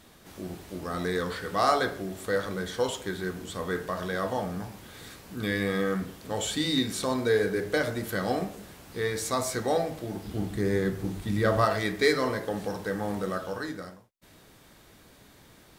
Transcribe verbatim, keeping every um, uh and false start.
pour, pour aller au cheval et pour faire les choses que je vous avais parlé avant. Non? Et aussi, ils sont des, des paires différents et ça c'est bon pour, pour, que, pour qu'il y ait variété dans le comportement de la corrida.